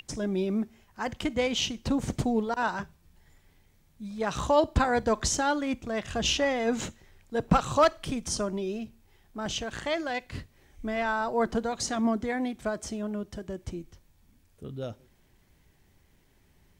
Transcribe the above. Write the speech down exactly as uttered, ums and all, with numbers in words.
שלמים, עד כדי שיתוף פעולה, יכול פרדוקסלית לחשב לפחות קיצוני מאשר חלק מהאורתודוקסיה המודרנית והציונות הדתית. תודה.